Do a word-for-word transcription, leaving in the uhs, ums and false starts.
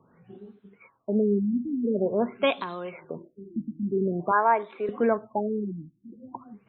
El movimiento iba de oeste a oeste, y se complementaba el círculo con el mar.